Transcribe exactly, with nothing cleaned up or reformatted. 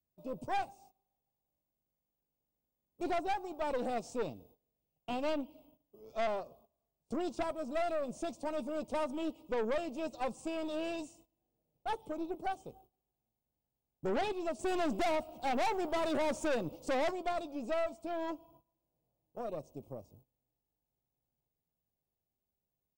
depressed. Because everybody has sin. And then uh, three chapters later in six twenty-three, it tells me the wages of sin is, that's pretty depressing. The wages of sin is death, and everybody has sin. So everybody deserves to, boy, that's depressing.